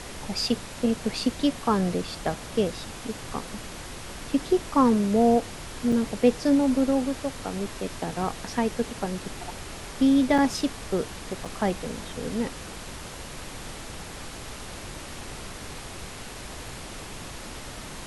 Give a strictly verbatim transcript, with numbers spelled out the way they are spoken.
し、えっと、指揮官でしたっけ？指揮官。指揮官も、なんか別のブログとか見てたら、サイトとか見てたら、リーダーシップとか書いてますよね。